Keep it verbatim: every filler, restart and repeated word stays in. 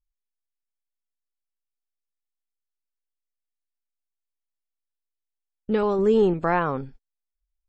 Noeline Brown.